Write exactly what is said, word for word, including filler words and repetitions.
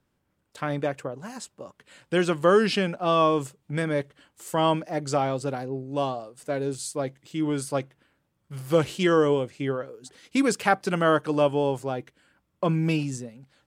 tying back to our last book, there's a version of Mimic from Exiles that I love. That is like, he was like the hero of heroes. He was Captain America level of like amazing.